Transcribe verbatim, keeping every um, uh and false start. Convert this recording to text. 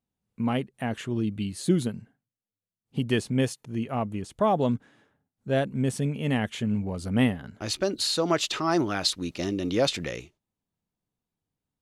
might actually be Susan. He dismissed the obvious problem that missing in action was a man. I spent so much time last weekend and yesterday.